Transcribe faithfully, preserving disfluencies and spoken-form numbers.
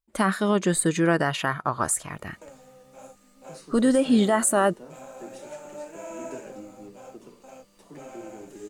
تحقیق و جستجو را در شهر آغاز کردند. حدود هجده ساعت